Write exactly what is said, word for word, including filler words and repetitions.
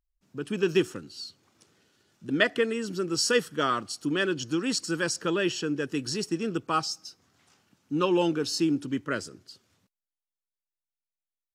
but with a difference. The mechanisms and the safeguards to manage the risks of escalation that existed in the past no longer seem to be present.